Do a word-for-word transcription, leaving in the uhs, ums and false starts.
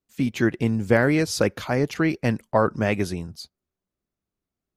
Featured in various psychiatry and art magazines.